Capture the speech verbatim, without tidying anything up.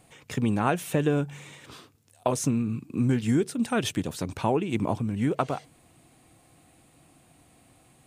Kriminalfälle aus dem Milieu zum Teil, das spielt auf Sankt Pauli, eben auch im Milieu, aber